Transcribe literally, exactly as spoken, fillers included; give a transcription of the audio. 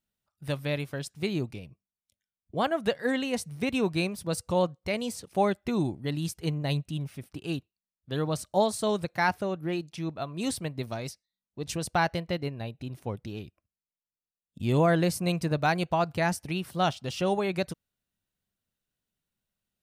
the very first video game. One of the earliest video games was called Tennis for Two, released in nineteen fifty-eight. There was also the cathode ray tube amusement device, which was patented in nineteen forty-eight. You are listening to the Banyo Podcast three Flush, the show where you get to